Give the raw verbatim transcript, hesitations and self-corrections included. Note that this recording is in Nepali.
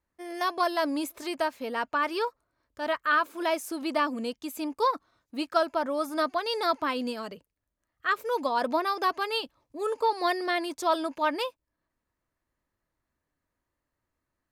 बल्लबल्ल मिस्त्री त फेला पारियो तर आफूलाई सुविधा हुने किसिमको विकल्प रोज्न पनि नपाइने अरे! आफ्नो घर बनाउँदा पनि उनको मनमानी चल्नुपर्ने!